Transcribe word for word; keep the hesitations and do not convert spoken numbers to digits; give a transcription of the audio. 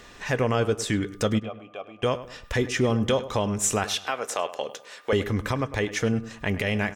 head on over to w w w dot patreon dot com slash avatarpod, where you can become a patron and gain access